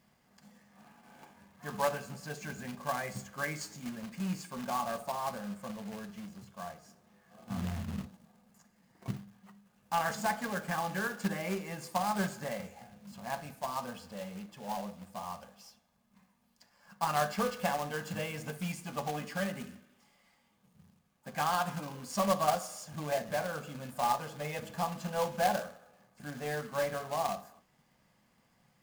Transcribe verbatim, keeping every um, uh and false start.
Your brothers and sisters in Christ, grace to you and peace from God our Father and from the Lord Jesus Christ. Amen. On our secular calendar, today is Father's Day. So happy Father's Day to all of you fathers. On our church calendar, today is the Feast of the Holy Trinity. The God whom some of us who had better human fathers may have come to know better through their greater love.